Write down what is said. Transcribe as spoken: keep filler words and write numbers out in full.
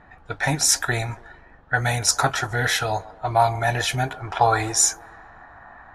The paint scheme remains controversial among management employees.